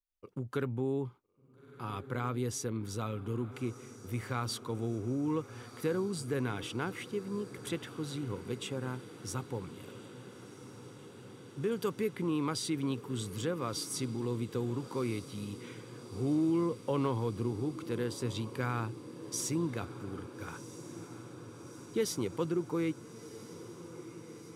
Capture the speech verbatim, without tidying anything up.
u krbu a právě jsem vzal do ruky vycházkovou hůl, kterou zde náš návštěvník předchozího večera zapomněl. Byl to pěkný masivní kus dřeva s cibulovitou rukojetí, hůl onoho druhu, které se říká Singapurka. Těsně pod rukojetí